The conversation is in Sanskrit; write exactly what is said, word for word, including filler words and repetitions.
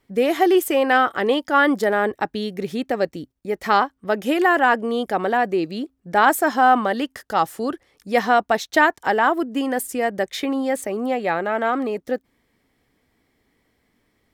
देहलीसेना अनेकान् जनान् अपि गृहीतवती, यथा वघेला राज्ञी कमलादेवी, दासः मलिक् काफूर्, यः पश्चात् अलावुद्दीनस्य दक्षिणीय सैन्ययानानां नेतृत्वं कृतवान्।